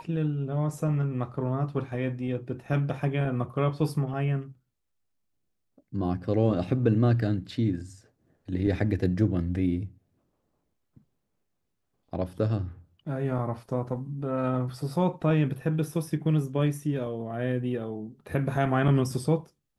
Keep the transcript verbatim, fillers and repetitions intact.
الأكل اللي هو مثلا المكرونات والحاجات دي، بتحب حاجة مكرونة بصوص معين؟ معكرونة، أحب الماك أند تشيز اللي هي حقة الجبن ذي. عرفتها؟ أيوة عرفتها. طب آه، صوصات، طيب بتحب الصوص يكون سبايسي أو عادي، أو بتحب حاجة معينة من الصوصات؟